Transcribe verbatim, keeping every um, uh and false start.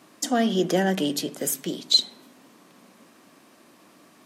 That's why he delegated the speech.